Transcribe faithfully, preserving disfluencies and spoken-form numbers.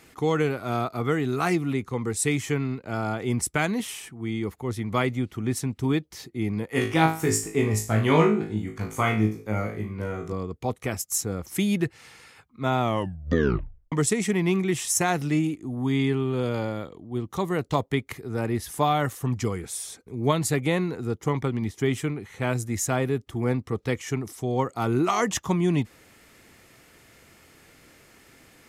recorded a, a very lively conversation uh, in Spanish. We, of course, invite you to listen to it in El Gabfest en Español. You can find it uh, in uh, the, the podcast's uh, feed. Uh, conversation in English, sadly, will uh, will cover a topic that is far from joyous. Once again, the Trump administration has decided to end protection for a large community